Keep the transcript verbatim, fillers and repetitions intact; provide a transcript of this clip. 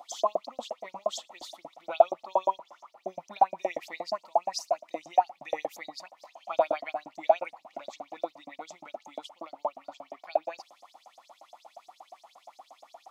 Nosotros hemos estructurado todo un plan de defensa, toda una estrategia de defensa para la garantía de recuperación de los dineros invertidos por la Gobernación de Caldas.